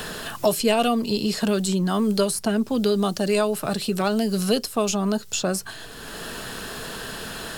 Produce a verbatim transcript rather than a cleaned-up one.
ofiarom i ich rodzinom dostępu do materiałów archiwalnych wytworzonych przez